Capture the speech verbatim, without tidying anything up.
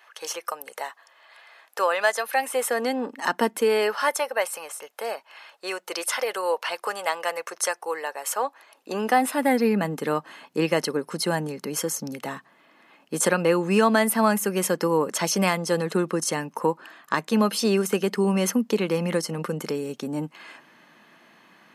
계실 겁니다. 또 얼마 전 프랑스에서는 아파트에 화재가 발생했을 때 이웃들이 차례로 발코니 난간을 붙잡고 올라가서 인간 사다리를 만들어 일가족을 구조한 일도 있었습니다. 이처럼 매우 위험한 상황 속에서도 자신의 안전을 돌보지 않고 아낌없이 이웃에게 도움의 손길을 내밀어주는 분들의 얘기는